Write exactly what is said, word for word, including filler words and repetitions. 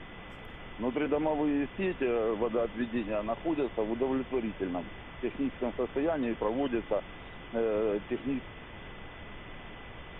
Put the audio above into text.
Внутридомовые сети водоотведения находятся в удовлетворительном техническом состоянии, проводятся э, технические